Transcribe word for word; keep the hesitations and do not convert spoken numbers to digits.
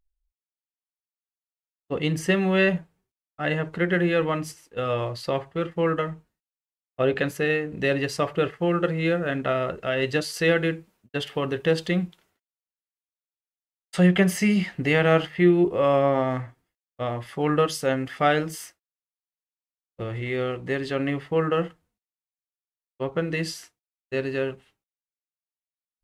So in same way, I have created here one uh, software folder, or you can say there is a software folder here, and uh, I just shared it just for the testing. So you can see there are few uh, uh, folders and files. So here there is a new folder. Open this. There is a